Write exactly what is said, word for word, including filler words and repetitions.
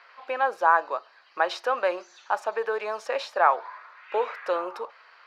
apenas água, mas também a sabedoria ancestral. Portanto,